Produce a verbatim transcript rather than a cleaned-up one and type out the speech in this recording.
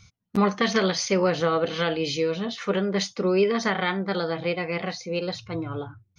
Moltes de les seues obres religioses foren destruïdes arran de la darrera Guerra Civil espanyola.